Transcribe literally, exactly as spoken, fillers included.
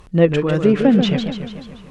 Noteworthy Friendship.